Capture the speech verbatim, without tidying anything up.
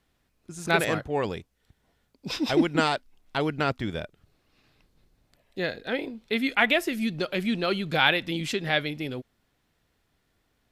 This is going to end poorly. I would not. I would not do that. Yeah, I mean, if you, I guess if you if you know you got it, then you shouldn't have anything to.